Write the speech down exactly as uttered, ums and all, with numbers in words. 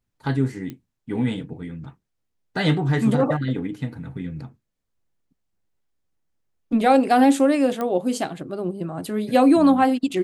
它就是永远也不会用到，但也不排除它你知道，将来有一天可能会用到。你知道你刚才说这个的时候，我会想什么东西吗？就是要用的话，就一直